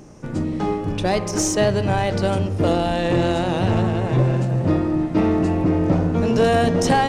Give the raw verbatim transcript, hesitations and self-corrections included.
Tried to set the night on fire, and the time